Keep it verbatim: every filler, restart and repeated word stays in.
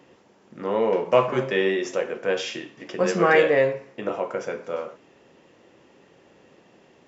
no bak-kut-teh is like the best shit you can ever get in a hawker centre